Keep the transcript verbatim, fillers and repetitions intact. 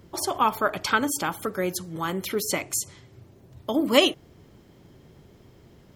also offer a ton of stuff for grades one through six. Oh, wait.